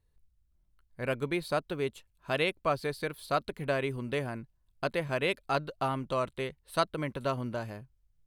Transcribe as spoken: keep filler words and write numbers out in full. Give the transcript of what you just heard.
Rugby ਸੱਤ ਵਿੱਚ, ਹਰੇਕ ਪਾਸੇ ਸਿਰਫ਼ ਸੱਤ ਖਿਡਾਰੀ ਹੁੰਦੇ ਹਨ ਅਤੇ ਹਰੇਕ ਅੱਧ ਆਮ ਤੌਰ 'ਤੇ ਸੱਤ ਮਿੰਟ ਦਾ ਹੁੰਦਾ ਹੈ।